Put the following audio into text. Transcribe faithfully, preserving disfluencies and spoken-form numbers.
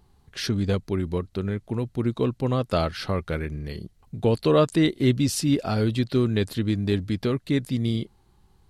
সুবিধা পরিবর্তনের কোনো পরিকল্পনা তার সরকারের নেই। গতরাতে এবিসি আয়োজিত নেতৃবৃন্দের বিতর্কে তিনি